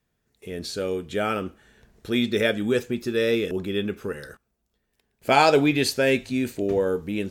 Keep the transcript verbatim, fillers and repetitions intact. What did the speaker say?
And so, John, I'm pleased to have you with me today, and we'll get into prayer. Father, we just thank you for being